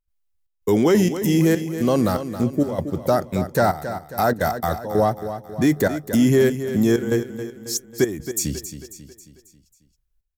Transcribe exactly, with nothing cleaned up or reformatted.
O nweghị ihe nọ na nkwuwapụta nke a a ga-akọwa dịka ihe nyere steeti